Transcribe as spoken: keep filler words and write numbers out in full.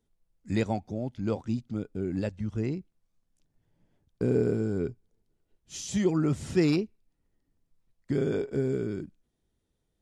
les rencontres, leur rythme, euh, la durée, euh, sur le fait que euh,